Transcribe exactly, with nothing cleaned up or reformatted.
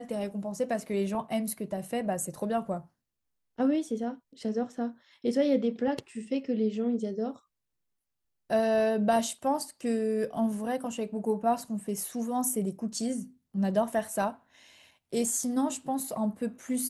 t'es récompensé parce que les gens aiment ce que t'as fait, bah c'est trop bien, quoi. Ah oui, c'est ça, j'adore ça. Et toi, il y a des plats que tu fais que les gens, ils adorent? Euh, bah, je pense que en vrai, quand je suis avec mon copain, ce qu'on fait souvent, c'est des cookies. On adore faire ça. Et sinon, je pense un peu plus